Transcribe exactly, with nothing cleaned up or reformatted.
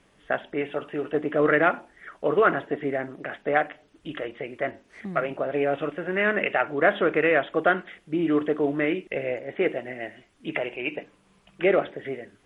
zazpi zortzi urtetik aurrera, orduan haste ziren gazteak ikaitz egiten. Mm. Ba, behin kuadrilla sortzen zenean, eta gurasoek ere askotan bi hiru urteko umei e, ez zieten e, ikarik egiten. Gero haste ziren.